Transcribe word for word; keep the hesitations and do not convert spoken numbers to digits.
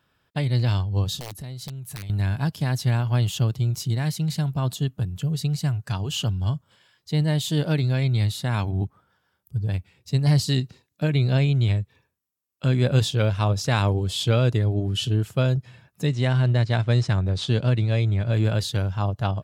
嗨，大家好，我是占星宅男阿奇阿奇拉，欢迎收听其他星象报之本周星象搞什么。现在是二零二一年下午，不对，现在是二零二一年二月二十二号下午十二点五十分。这集要和大家分享的是二零二一年二月二十二号到